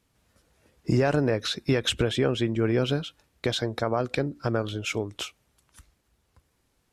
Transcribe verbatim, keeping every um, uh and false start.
Hi ha renecs i expressions injurioses que s'encavalquen amb els insults.